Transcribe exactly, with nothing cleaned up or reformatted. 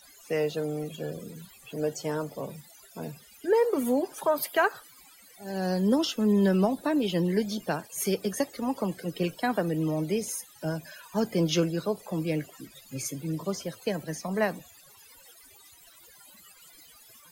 C'est, je, je, je me tiens pas. Ouais. Même vous, Franziska? euh, Non, je ne mens pas, mais je ne le dis pas. C'est exactement comme quand quelqu'un va me demander euh, « Oh, t'as une jolie robe, combien elle coûte ?» Mais c'est d'une grossièreté invraisemblable.